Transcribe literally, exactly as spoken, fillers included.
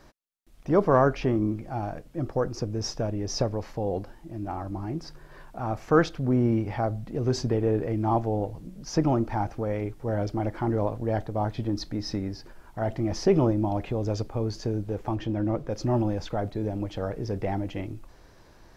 The overarching uh, importance of this study is several-fold in our minds. Uh, first, we have elucidated a novel signaling pathway, whereas mitochondrial reactive oxygen species are acting as signaling molecules as opposed to the function they're no that's normally ascribed to them, which are, is a damaging.